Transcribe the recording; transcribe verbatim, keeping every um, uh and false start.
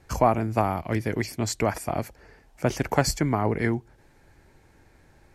chwarae'n dda oedd e wythnos diwethaf, felly'r cwestiwn mawr yw